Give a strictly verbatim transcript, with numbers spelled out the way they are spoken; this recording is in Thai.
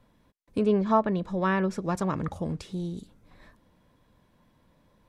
จริงๆชอบอันนี้เพราะว่ารู้สึกว่าจังหวะมันคงที่